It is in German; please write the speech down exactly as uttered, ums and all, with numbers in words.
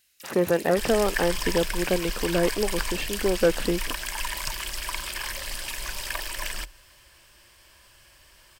für sein älterer und einziger Bruder Nikolai im russischen Bürgerkrieg.